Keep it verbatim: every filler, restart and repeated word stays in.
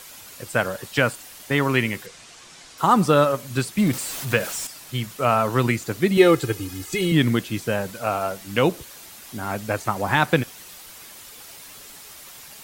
et cetera. It's just they were leading a coup. Hamza disputes this. He uh, released a video to the B B C in which he said, uh, nope, nah, that's not what happened.